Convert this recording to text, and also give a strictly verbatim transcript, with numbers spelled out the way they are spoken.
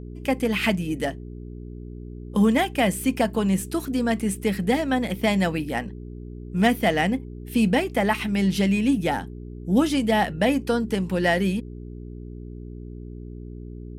سكة الحديد. هناك سكك استخدمت استخداماً ثانوياً، مثلاً في بيت لحم الجليلية وجد بيت تمبولاري